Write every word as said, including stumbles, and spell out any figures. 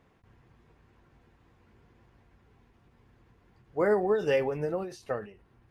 Where were they when the noise started?